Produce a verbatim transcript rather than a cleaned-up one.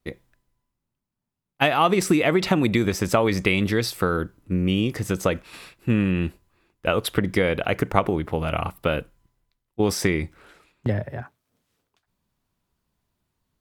I obviously, every time we do this, it's always dangerous for me because it's like, hmm, that looks pretty good. I could probably pull that off, but we'll see. Yeah, yeah.